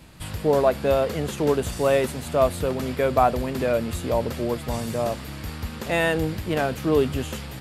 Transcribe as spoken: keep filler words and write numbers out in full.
for like the in-store displays and stuff, so when you go by the window and you see all the boards lined up. And you know, it's really just